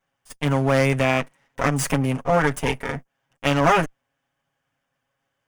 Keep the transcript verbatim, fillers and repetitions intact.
in a way that I'm just going to be an order taker. And a lot of